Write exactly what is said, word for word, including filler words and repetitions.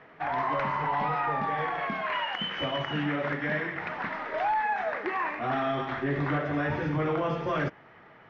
Charles, see you at the game. Um, yeah, congratulations, but it was close.